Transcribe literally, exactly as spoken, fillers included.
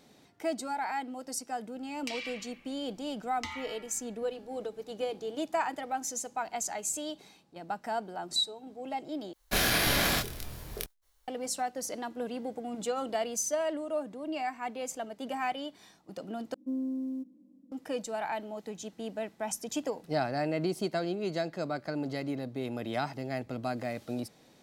Kejuaraan motosikal dunia MotoGP di Grand Prix edisi dua ribu dua puluh tiga di Liga Antarabangsa Sepang S I C yang bakal berlangsung bulan ini. Lebih seratus enam puluh ribu pengunjung dari seluruh dunia hadir selama tiga hari untuk menonton kejuaraan MotoGP berprestij itu. Ya, dan edisi tahun ini dijangka bakal menjadi lebih meriah dengan pelbagai pengisi